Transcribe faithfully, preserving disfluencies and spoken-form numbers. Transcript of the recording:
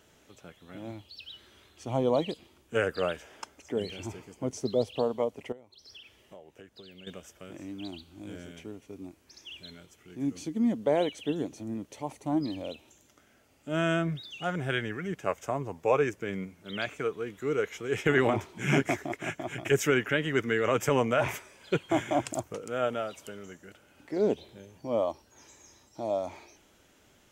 We'll take it right yeah. now. So how you like it? Yeah, great. It's great. Fantastic, isn't What's it? the best part about the trail? Oh, the people you meet, I suppose. Amen. That yeah. is the truth, isn't it? Yeah, no, it's pretty cool. So give me a bad experience. I mean, a tough time you had. Um, I haven't had any really tough times. My body's been immaculately good, actually. Everyone gets really cranky with me when I tell them that. But no, no, it's been really good. Good. Yeah. Well, uh,